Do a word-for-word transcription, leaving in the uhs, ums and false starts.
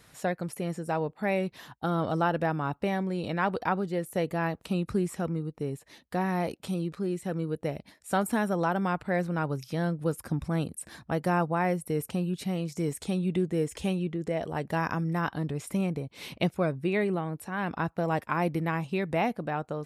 circumstances, I would pray um, a lot about my family. And I would, I would just say, God, can you please help me with this? God, can you please help me with that? Sometimes a lot of my prayers when I was young was complaints. Like, God, why is this? Can you change this? Can you do this? Can you do that? Like, God, I'm not understanding. And for a very long time, I felt like I did not hear back about those